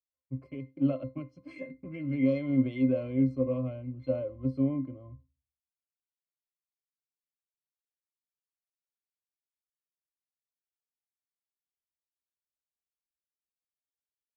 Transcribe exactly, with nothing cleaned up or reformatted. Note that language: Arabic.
أوكي، لأ مش فيلم جاي من بعيد أوي بصراحة يعني مش عارف، بس ممكن آه.